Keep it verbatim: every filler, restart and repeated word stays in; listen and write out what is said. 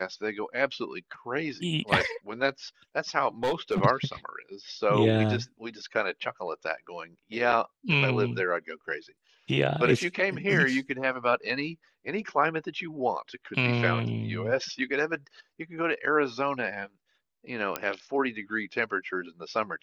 they go absolutely crazy. Like when that's that's how most of our summer is. So yeah. we just we just kind of chuckle at that, going, yeah, if mm. I lived there, I'd go crazy. Yeah. But if you came here, you could have about any any climate that you want. It could be found mm. in the U S. You could have a you could go to Arizona and, you know, have forty degree temperatures in the summertime.